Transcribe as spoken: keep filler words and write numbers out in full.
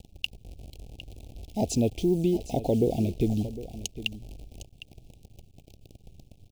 Atenatuo bi akɔdo anɔpa bi.